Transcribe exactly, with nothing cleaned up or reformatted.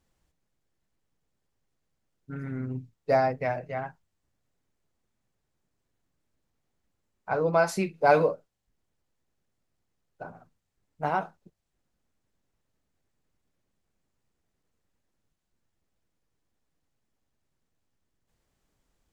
Mm, ya, ya, ya. Algo más, sí, algo. Nada.